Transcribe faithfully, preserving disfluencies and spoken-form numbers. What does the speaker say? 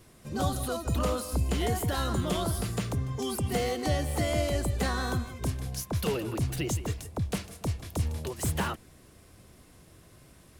Nosotros estamos, ustedes están. Estoy muy triste. ¿Dónde están?